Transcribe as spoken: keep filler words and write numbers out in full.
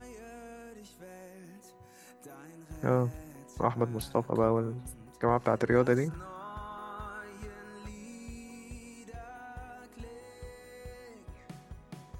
اه واحمد مصطفى بقى والجماعه بتاعت الرياضه دي.